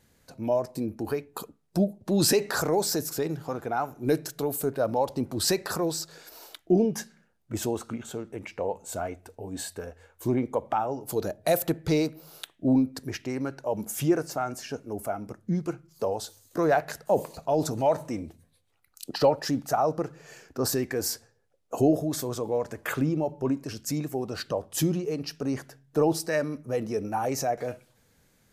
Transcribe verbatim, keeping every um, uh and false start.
Martin Busekros, jetzt gesehen, ich habe genau nicht getroffen, der Martin Busekros. Und wieso es gleich soll entstehen, sagt uns der Florin Cappel von der F D P. Und wir stimmen am vierundzwanzigsten November über das Projekt ab. Also Martin, die Stadt schreibt selber, dass es ein Hochhaus, das sogar den klimapolitischen Zielen der Stadt Zürich entspricht. Trotzdem, wenn ihr Nein sagen,